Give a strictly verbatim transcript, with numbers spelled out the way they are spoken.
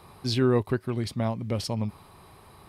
Zero quick release mount, the best on the